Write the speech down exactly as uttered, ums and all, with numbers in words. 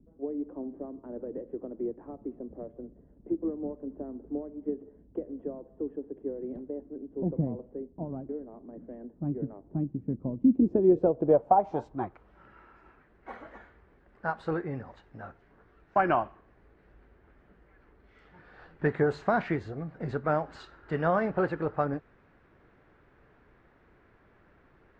where you come from and about if you're going to be a half-decent person. People are more concerned with mortgages, getting jobs, social security, investment in social okay. policy. All right. You're not, my friend. Thank you're you. not. Thank you for your call. Do you consider yourself to be a fascist, Nick? Absolutely not, no. Why not? Because fascism is about denying political opponents